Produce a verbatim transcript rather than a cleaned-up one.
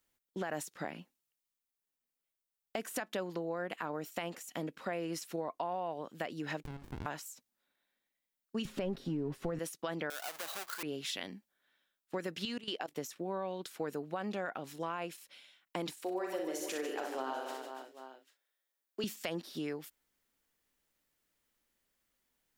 Let us pray. Accept, O Lord, our thanks and praise for all that you have done for us. We thank you for the splendor of the whole creation, for the beauty of this world, for the wonder of life, and for the mystery of love. We thank you